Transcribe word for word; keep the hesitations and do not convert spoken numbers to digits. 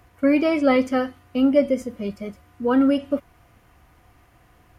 Three days later, Inga dissipated, one week before